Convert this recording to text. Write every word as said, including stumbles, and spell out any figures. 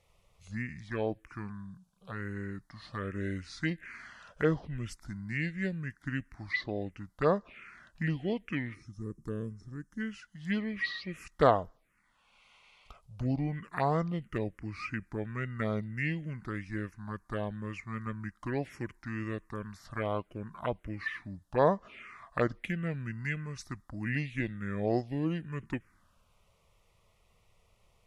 για όποιον ε, τους αρέσει. Έχουμε στην ίδια μικρή ποσότητα λιγότερους υδατάνθρακες, γύρω στους επτά. Μπορούν άνετα, όπως είπαμε, να ανοίγουν τα γεύματά μας με ένα μικρό φορτίο υδατανθράκων από σούπα, αρκεί να μην είμαστε πολύ γενναιόδοροι με το